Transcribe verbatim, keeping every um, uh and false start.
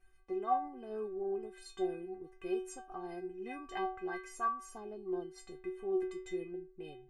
The long, low wall of stone with gates of iron loomed up like some sullen monster before the determined men.